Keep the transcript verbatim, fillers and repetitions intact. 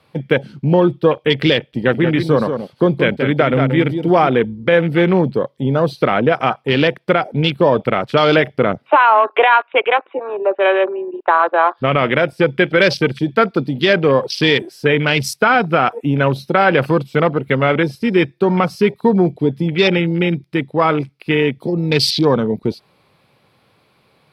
molto eclettica, quindi, quindi sono, sono contento di dare un virtuale benvenuto in Australia a Electra Nicotra. Ciao Electra. Ciao, grazie, grazie mille per avermi invitata. No, no, grazie a te per esserci. Intanto ti chiedo se sei mai stata in Australia, forse no perché me l'avresti detto, ma se comunque ti viene in mente qualche connessione con questo.